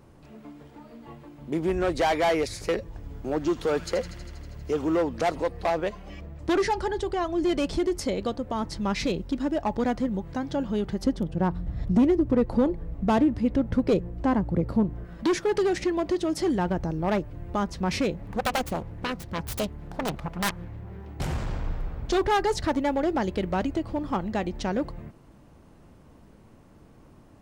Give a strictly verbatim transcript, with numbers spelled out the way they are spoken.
বিভিন্ন জায়গায় এসছে, মজুত হয়েছে, এগুলো উদ্ধার করতে হবে। পরিসংখ্যান চোখে আঙুল দিয়ে দেখিয়ে দিচ্ছে গত পাঁচ মাসে কিভাবে অপরাধের মুক্তাঞ্চল হয়ে উঠেছে চোচরা। দিনে দুপুরে খুন, বাড়ির ভেতর ঢুকে তাড়া করে খুন। দুষ্কৃতী গোষ্ঠীর মধ্যে চলছে লাগাতার লড়াই। পাঁচ মাসে পাঁচ পাঁচটি খুনের ঘটনা। চৌঠা আগস্ট খাদিনা মোড়ে মালিকের বাড়িতে খুন হন গাড়ির চালক